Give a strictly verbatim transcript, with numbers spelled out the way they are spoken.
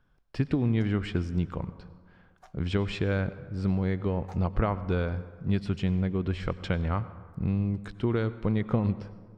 Tytuł nie wziął się znikąd. Wziął się z mojego naprawdę niecodziennego doświadczenia, które poniekąd